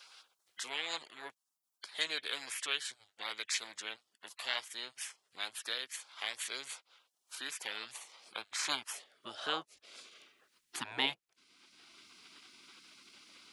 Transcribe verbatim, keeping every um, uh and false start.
Drawn or painted illustrations by the children of costumes, landscapes, houses, feast homes, and treats will help to make